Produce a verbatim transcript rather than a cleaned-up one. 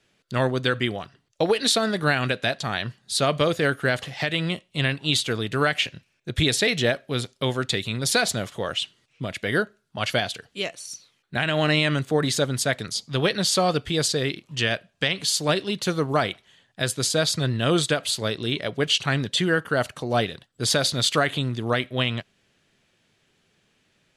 nor would there be one. A witness on the ground at that time saw both aircraft heading in an easterly direction. The P S A jet was overtaking the Cessna, of course. Much bigger, much faster. Yes. nine oh one a.m. and forty-seven seconds. The witness saw the P S A jet bank slightly to the right as the Cessna nosed up slightly, at which time the two aircraft collided, the Cessna striking the right wing